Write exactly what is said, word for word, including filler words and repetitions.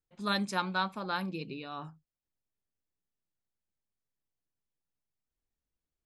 Yapılan camdan falan geliyor.